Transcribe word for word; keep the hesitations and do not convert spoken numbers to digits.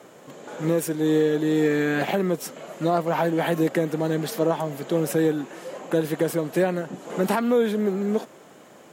الناس اللي اللي حلمت نعرف الحاجه الوحيده اللي كانت معناها باش تفرحهم في تونس هي الكاليفيكاسيون تاعنا. ما نتحملوش